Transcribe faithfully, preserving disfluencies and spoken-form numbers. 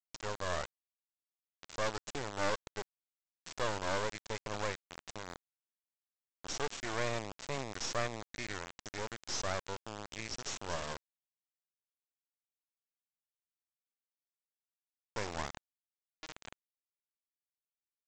You're right. Saw the tomb, the stone already taken away from the tomb. And so she ran and came to Simon Peter and to the other disciple whom Jesus loved. Say why.